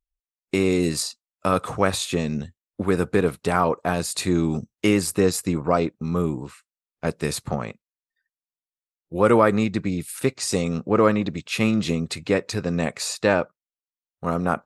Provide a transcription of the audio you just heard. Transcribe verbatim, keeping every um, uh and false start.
is a question with a bit of doubt as to, is this the right move at this point? What do I need to be fixing? What do I need to be changing to get to the next step where I'm not